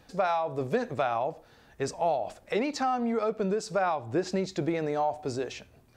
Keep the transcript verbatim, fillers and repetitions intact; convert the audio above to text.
valve, the vent valve, is off. Anytime you open this valve, this needs to be in the off position.